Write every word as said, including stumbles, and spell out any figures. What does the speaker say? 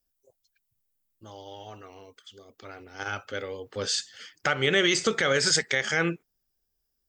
No, no, pues no, para nada, pero pues también he visto que a veces se quejan